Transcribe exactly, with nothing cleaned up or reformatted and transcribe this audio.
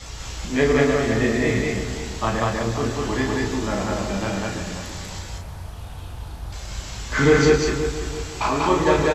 왜 그러냐면 얘네들이 아 내가 내가 오래 오래 두고 나가나 그렇지 방법이란